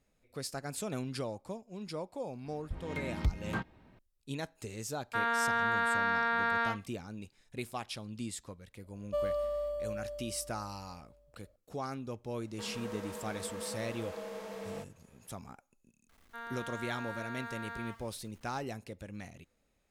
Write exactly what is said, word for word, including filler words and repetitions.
Questa canzone è un gioco, un gioco molto reale, in attesa che Simon, insomma, dopo tanti anni rifaccia un disco, perché comunque è un artista che quando poi decide di fare sul serio, eh, insomma, lo troviamo veramente nei primi posti in Italia, anche per merito.